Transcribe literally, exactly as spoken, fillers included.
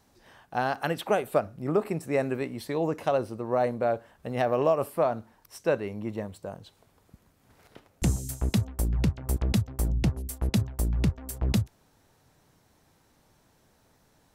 Uh, and it's great fun. You look into the end of it, you see all the colours of the rainbow, and you have a lot of fun studying your gemstones.